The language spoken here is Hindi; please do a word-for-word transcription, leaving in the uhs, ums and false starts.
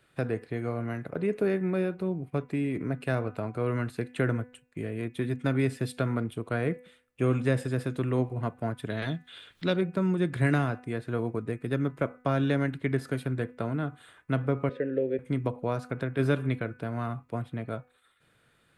क्या देख रही है गवर्नमेंट। और ये तो एक, मुझे तो बहुत ही, मैं क्या बताऊं, गवर्नमेंट से एक चिढ़ मच चुकी है। ये जो जितना भी ये सिस्टम बन चुका है एक, जो जैसे जैसे तो लोग वहां पहुंच रहे हैं, मतलब एकदम मुझे घृणा आती है ऐसे लोगों को देख के। जब मैं पार्लियामेंट की डिस्कशन देखता हूँ ना, नब्बे परसेंट लोग इतनी बकवास करते हैं, डिजर्व नहीं करते हैं वहां पहुंचने का।